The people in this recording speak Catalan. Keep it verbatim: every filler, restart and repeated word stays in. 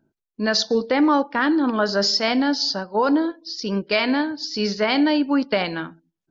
N'escoltem el cant en les escenes segona, cinquena, sisena i vuitena.